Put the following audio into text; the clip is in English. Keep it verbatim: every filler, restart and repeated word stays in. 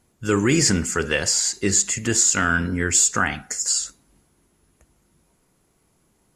The reason for this is to discern your strengths.